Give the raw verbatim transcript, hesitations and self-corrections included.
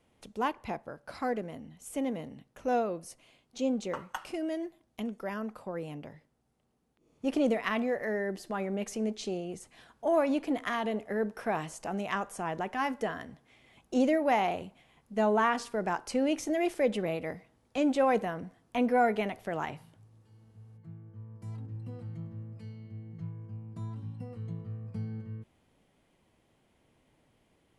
black pepper, cardamom, cinnamon, cloves, ginger, cumin, and ground coriander. You can either add your herbs while you're mixing the cheese, or you can add an herb crust on the outside like I've done. Either way, they'll last for about two weeks in the refrigerator. Enjoy them and grow organic for life.